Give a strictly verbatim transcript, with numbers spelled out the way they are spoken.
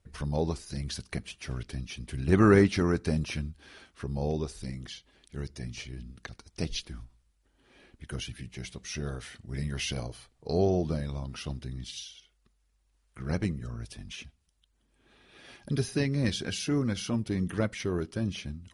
from all the things that captured your attention, to liberate your attention from all the things your attention got attached to. Because if you just observe within yourself all day long, something is grabbing your attention. And the thing is, as soon as something grabs your attention,